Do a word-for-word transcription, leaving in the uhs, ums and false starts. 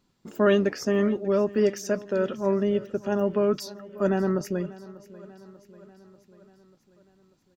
For indexing will be accepted only if the panel votes unanimously.